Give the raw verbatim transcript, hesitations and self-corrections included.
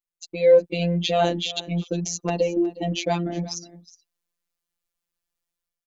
Fear of being judged includes sweating and tremors.